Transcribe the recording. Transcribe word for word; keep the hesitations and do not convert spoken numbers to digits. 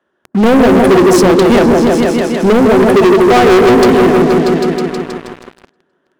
No one could insult him. No one could inquire into him.